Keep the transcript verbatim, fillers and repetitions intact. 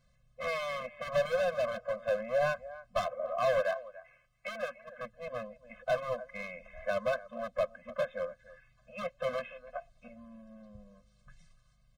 y se maniobra la responsabilidad bárbaro. Ahora, en el efectivo es algo que jamás tuvo participación, y esto lo es,